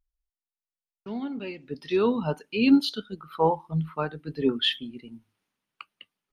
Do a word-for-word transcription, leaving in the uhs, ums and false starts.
Brân by it bedriuw hat earnstige gefolgen foar de bedriuwsfiering.